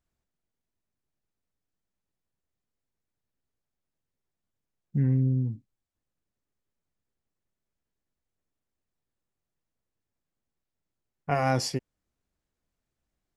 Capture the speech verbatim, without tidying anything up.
Mm, ah, sí.